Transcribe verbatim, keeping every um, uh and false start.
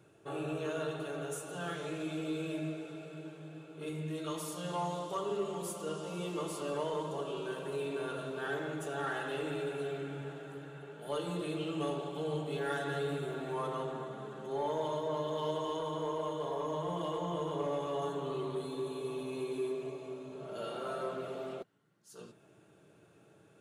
إياك نستعين اهدنا الصراط المستقيم صراط الذين أنعمت عليهم غير المغضوب عليهم ولا الضالين. آمين.